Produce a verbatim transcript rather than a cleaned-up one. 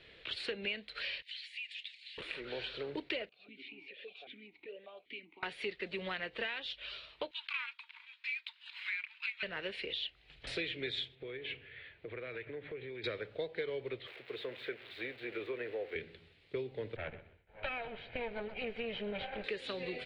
processamento de resíduos. O teto do edifício foi destruído pelo mau tempo há cerca de um ano atrás. Ao contrário do prometido, o governo ainda nada fez. Seis meses depois, a verdade é que não foi realizada qualquer obra de recuperação do centro de resíduos e da zona envolvente. Pelo contrário. O Estevão exige uma explicação do